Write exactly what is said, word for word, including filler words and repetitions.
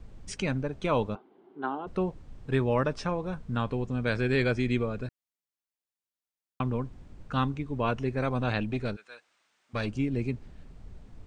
इसके अंदर क्या होगा, ना तो रिवॉर्ड अच्छा होगा ना तो वो तुम्हें पैसे देगा, सीधी बात है। काम डोंट काम की को बात लेकर बंदा हेल्प भी कर देता है भाई की, लेकिन